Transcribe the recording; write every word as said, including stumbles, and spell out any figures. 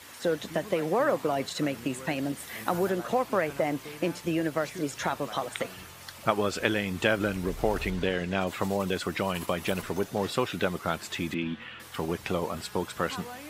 that they were obliged to make these payments and would incorporate them into the university's travel policy. That was Elaine Devlin reporting there. Now, for more on this, we're joined by Jennifer Whitmore, Social Democrats T D for Wicklow and spokesperson